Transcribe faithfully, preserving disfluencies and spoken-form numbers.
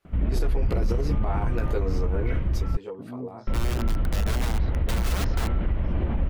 Isso foi para Zanzibar, na Tanzânia. Não sei se você já ouviu falar.